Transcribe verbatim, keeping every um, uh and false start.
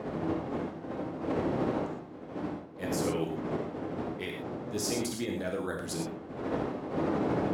And so it, this seems to be another represent,